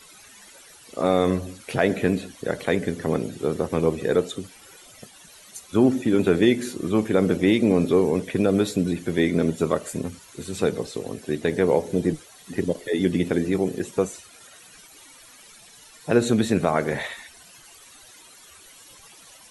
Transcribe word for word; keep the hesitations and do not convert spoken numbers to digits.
Ähm, Kleinkind, ja, Kleinkind kann man, da sagt man, glaube ich, eher dazu. So viel unterwegs, so viel am Bewegen und so, und Kinder müssen sich bewegen, damit sie wachsen. Ne? Das ist einfach so. Und ich denke aber auch mit dem Thema K I und Digitalisierung ist das alles so ein bisschen vage.